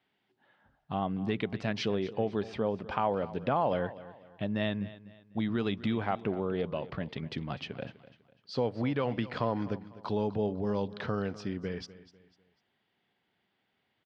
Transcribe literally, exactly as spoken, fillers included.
Um, they could potentially overthrow the power of the dollar, and then we really do have to worry about printing too much of it. So if we don't become the global world currency based,